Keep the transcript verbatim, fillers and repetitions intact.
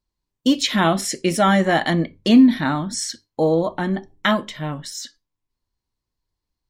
Each house is either an in-house or an outhouse.